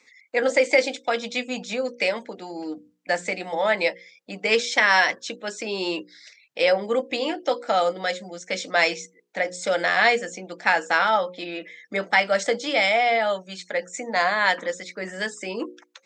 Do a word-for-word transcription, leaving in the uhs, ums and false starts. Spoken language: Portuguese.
Eu não sei se a gente pode dividir o tempo do, da cerimônia e deixar, tipo assim, é, um grupinho tocando umas músicas mais tradicionais, assim, do casal, que meu pai gosta de Elvis, Frank Sinatra, essas coisas assim.